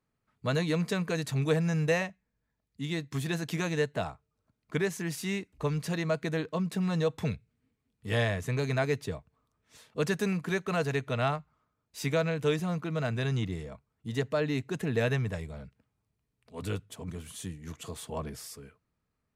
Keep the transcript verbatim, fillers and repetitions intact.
만약에 영장까지 청구했는데 이게 부실해서 기각이 됐다. 그랬을 시 검찰이 맞게 될 엄청난 여풍. 예, 생각이 나겠죠. 어쨌든 그랬거나 저랬거나 시간을 더 이상은 끌면 안 되는 일이에요. 이제 빨리 끝을 내야 됩니다. 이건. 어제 정 교수 씨 육 차 소환했어요.